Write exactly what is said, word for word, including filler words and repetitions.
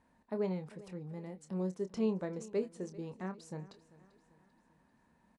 I went in for three minutes and was detained by Miss Bates as being absent.